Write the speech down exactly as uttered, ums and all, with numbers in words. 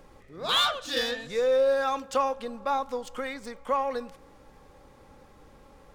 Roaches? Yeah, I'm talking about those crazy crawling